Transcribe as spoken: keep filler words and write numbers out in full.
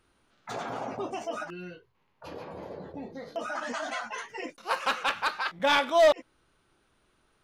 Gago!